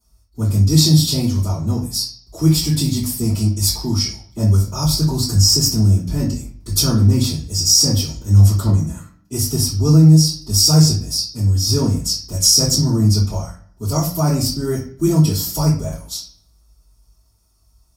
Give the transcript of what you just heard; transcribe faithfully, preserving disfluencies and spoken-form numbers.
When conditions change without notice, quick strategic thinking is crucial, and with obstacles consistently impending, determination is essential in overcoming them. It's this willingness, decisiveness, and resilience that sets Marines apart. With our fighting spirit, we don't just fight battles,